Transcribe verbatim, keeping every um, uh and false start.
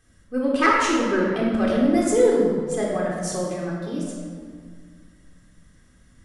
"We will capture the brute and put him in the zoo," said one of the soldier monkeys.